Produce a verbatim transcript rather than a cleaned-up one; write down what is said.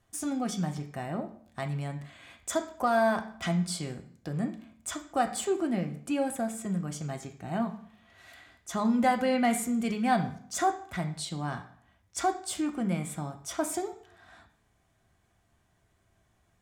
쓰는 것이 맞을까요? 아니면 첫과 단추 또는 첫과 출근을 띄어서 쓰는 것이 맞을까요? 정답을 말씀드리면 첫 단추와 첫 출근에서 첫은